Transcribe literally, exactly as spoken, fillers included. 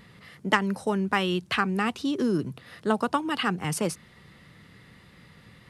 ดันคนไปทำหน้าที่อื่นเราก็ต้องมาทำ assess